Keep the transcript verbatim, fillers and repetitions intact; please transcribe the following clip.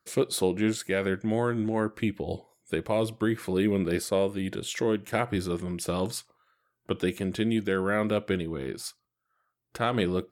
Foot soldiers gathered more and more people. They paused briefly when they saw the destroyed copies of themselves, but they continued their roundup anyways. Tommy looked